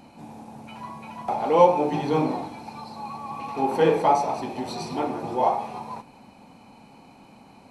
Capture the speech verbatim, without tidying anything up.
Alors mobilisons-nous pour faire face à ce durcissement du pouvoir.